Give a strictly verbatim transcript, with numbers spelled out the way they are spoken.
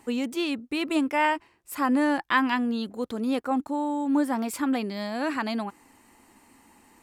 होयो दि बे बेंकआ सानो आं आंनि गथ'नि एकाउन्टखौ मोजाङै सामलायनो हानाय नङा।